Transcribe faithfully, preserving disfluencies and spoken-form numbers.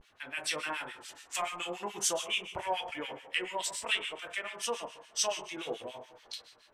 nazionale fanno un uso improprio e uno spreco, perché non sono soldi loro,